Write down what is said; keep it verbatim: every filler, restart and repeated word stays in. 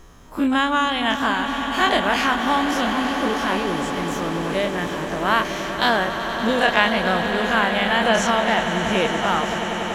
คุณมากมากเลยนะคะถ้าเกิดว่าทางห้องส่วนห้องที่คุณลูกค้าอยู่จะเป็นโซนโมเดิร์นนะคะแต่ว่าเอ่อดูจากการแต่งตัวของคุณลูกค้าเนี่ยน่าจะชอบแบบวินเทจหรือเปล่า